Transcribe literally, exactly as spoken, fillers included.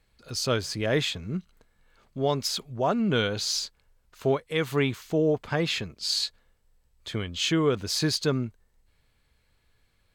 Association wants one nurse for every four patients to ensure the system